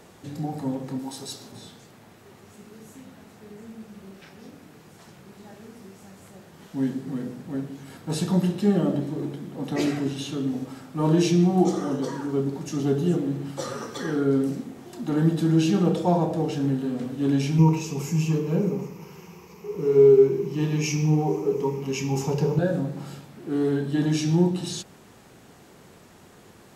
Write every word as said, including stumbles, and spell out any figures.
Dites-moi comment ça se passe. Oui, oui, oui. C'est compliqué hein, de, en termes de positionnement. Alors les jumeaux, il y aurait beaucoup de choses à dire, mais euh, dans la mythologie, on a trois rapports gémellaires. Il y a les jumeaux qui sont fusionnels, euh, il y a les jumeaux, donc les jumeaux fraternels, euh, il y a les jumeaux qui sont